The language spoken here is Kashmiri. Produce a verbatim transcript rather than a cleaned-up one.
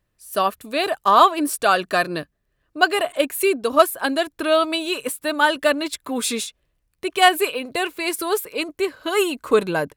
سافٹ وییر آو انسٹال کرنہٕ مگر أکسٕے دۄہس انٛدر ترٛٲو مےٚ یہ استعمال کرنٕچ کوٗشش تکیاز انٹرفیس اوس انتہٲیی كھُرۍ لد۔